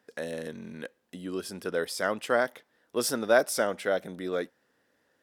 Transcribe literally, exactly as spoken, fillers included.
and you listen to their soundtrack, listen to that soundtrack and be like,